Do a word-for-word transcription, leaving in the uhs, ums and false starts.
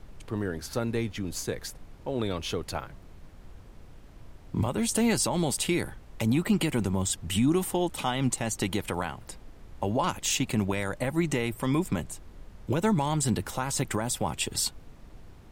Premiering Sunday, June sixth, only on Showtime. Mother's Day is almost here, and you can get her the most beautiful, time-tested gift around. A watch she can wear every day from Movement. Whether mom's into classic dress watches,